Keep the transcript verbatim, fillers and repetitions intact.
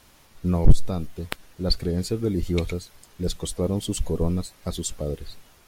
No obstante, las creencias religiosas les costaron sus coronas a sus padres.